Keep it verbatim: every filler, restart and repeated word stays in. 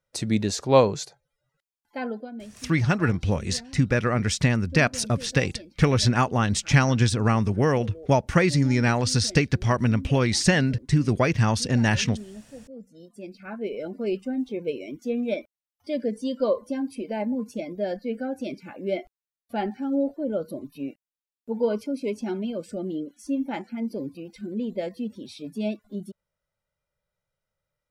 to be disclosed. three hundred employees to better understand the depths of state. Tillerson outlines challenges around the world while praising the analysis State Department employees send to the White House and national.